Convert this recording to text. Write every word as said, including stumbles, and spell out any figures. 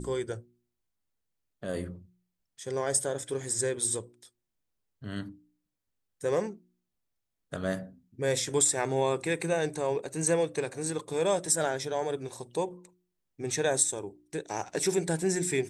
سكاي ده، ايوه. عشان لو عايز تعرف تروح ازاي بالظبط. امم. تمام. تمام. ماشي، بص يا عم، هو كده كده انت هتنزل زي ما قلت لك، هتنزل القاهره، هتسال على شارع عمر بن الخطاب من شارع الثروه. ت- ع- شوف انت هتنزل فين،